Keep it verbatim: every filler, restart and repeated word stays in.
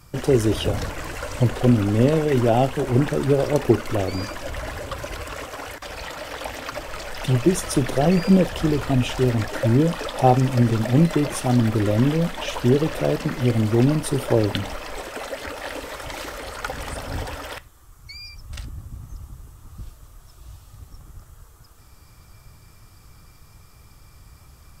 sicher und können mehrere Jahre unter ihrer Obhut bleiben. Die bis zu dreihundert Kilogramm schweren Kühe haben in dem unwegsamen Gelände Schwierigkeiten, ihren Jungen zu folgen.